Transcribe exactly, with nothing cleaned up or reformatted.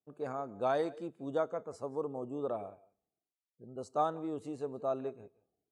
ان کے ہاں گائے کی پوجا کا تصور موجود رہا ہے، ہندوستان بھی اسی سے متعلق ہے۔